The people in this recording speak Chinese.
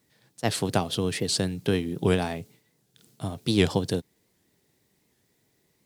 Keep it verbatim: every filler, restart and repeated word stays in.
在辅导说学生对于未来呃毕业后的